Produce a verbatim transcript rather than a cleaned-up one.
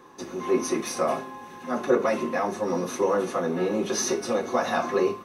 He's a complete superstar. I put a blanket down for him on the floor in front of me, and he'd just sit on it quite happily.